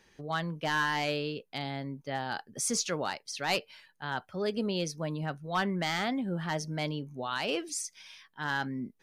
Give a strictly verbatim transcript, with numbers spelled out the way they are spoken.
one guy and uh, sister wives, right? Uh, polygamy is when you have one man who has many wives. Um,